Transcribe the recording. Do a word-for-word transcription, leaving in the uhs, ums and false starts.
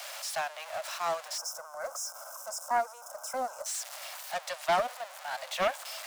understanding of how the system works was Parvi Petrolius, a development manager